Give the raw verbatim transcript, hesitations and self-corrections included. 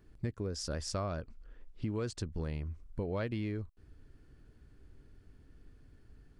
Nicholas, I saw it. He was to blame. But why do you...